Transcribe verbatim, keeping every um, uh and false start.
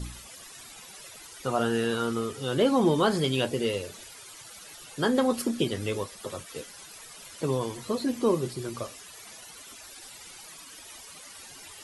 だからね、あの、レゴもマジで苦手で、何でも作ってんじゃん、レゴとかって。でも、そうすると別になんか、